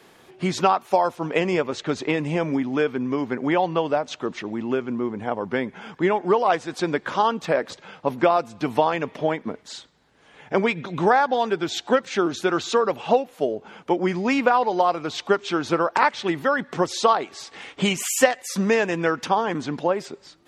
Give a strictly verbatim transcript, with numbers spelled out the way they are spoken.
He's not far from any of us because in Him we live and move. And we all know that scripture. We live and move and have our being. We don't realize it's in the context of God's divine appointments. And we grab onto the scriptures that are sort of hopeful, but we leave out a lot of the scriptures that are actually very precise. He sets men in their times and places.